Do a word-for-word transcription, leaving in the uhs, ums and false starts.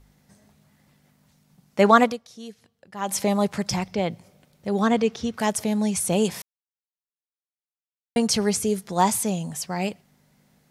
They wanted to keep God's family protected. They wanted to keep God's family safe. To receive blessings, right?